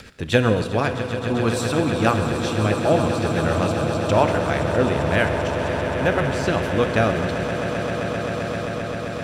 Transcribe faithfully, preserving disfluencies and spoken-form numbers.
The general's wife, who was so young that she might almost have been her husband's daughter by an earlier marriage, never herself looked out into